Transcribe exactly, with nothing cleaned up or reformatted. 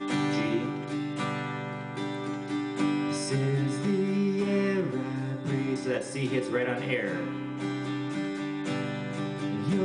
G. This is the air I breathe. So that C hits right on air.